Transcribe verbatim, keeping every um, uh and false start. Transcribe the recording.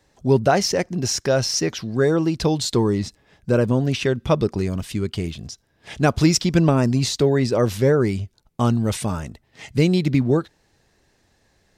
We'll dissect and discuss six rarely told stories that I've only shared publicly on a few occasions. Now, please keep in mind, these stories are very unrefined. They need to be worked